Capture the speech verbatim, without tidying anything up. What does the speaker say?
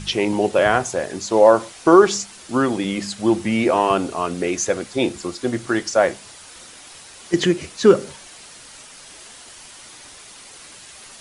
chain multi-asset. And so our first release will be on, on May seventeenth. So it's going to be pretty exciting. It's so